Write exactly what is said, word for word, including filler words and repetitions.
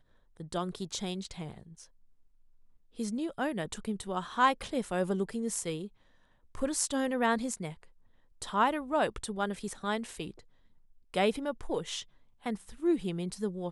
the donkey changed hands. His new owner took him to a high cliff overlooking the sea, put a stone around his neck, tied a rope to one of his hind feet, gave him a push, and threw him into the water.